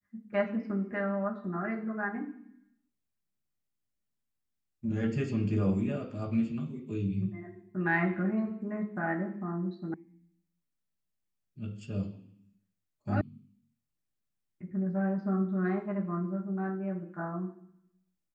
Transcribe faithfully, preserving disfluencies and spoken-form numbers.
कैसे सुनते हो? और सुनाओ एक दो गाने। लेट से सुनती रहोगी आप आपने सुना कोई कोई भी? मैंने सुनाए तो है, इतने सारे सॉन्ग सुना। अच्छा। और कौन? इतने सारे सॉन्ग सुनाए, मेरे कौन सा सुना दिया बताओ।